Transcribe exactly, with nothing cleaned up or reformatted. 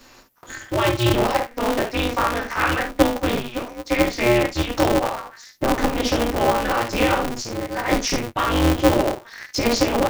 外界有很多的地方呢，他们都会用这些机构啊，有 commission 啊这样子来去帮助这些外